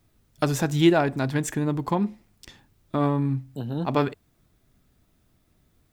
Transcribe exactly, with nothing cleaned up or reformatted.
Also es hat jeder halt einen Adventskalender bekommen. Ähm, mhm. Aber